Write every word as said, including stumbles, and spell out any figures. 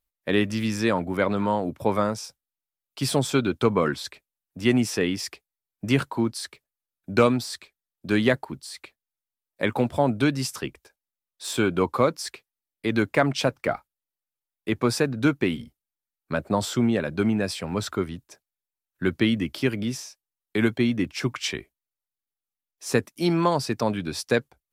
Elle est divisée en gouvernements ou provinces, qui sont ceux de Tobolsk, d'Ienisseïsk, d'Irkoutsk, d'Omsk, de Yakoutsk. Elle comprend deux districts, ceux d'Okhotsk et de Kamtchatka, et possède deux pays, maintenant soumis à la domination moscovite, le pays des Kirghizes et le pays des Tchouktchés. Cette immense étendue de steppe